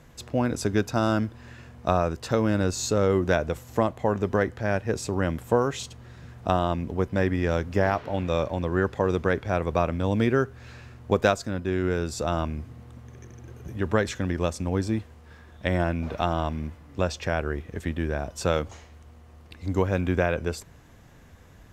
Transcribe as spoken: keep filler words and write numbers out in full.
this point, it's a good time. Uh, the toe in is so that the front part of the brake pad hits the rim first, um, with maybe a gap on the on the rear part of the brake pad of about a millimeter. What that's going to do is um, your brakes are going to be less noisy and um, less chattery if you do that. So you can go ahead and do that at this